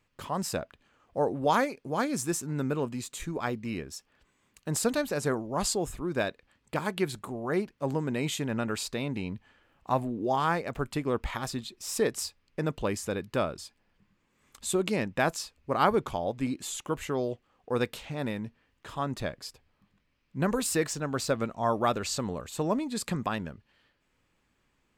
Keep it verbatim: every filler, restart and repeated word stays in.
concept? Or why why is this in the middle of these two ideas? And sometimes as I wrestle through that, God gives great illumination and understanding of why a particular passage sits in the place that it does. So again, that's what I would call the scriptural or the canon context. Number six and number seven are rather similar. So let me just combine them.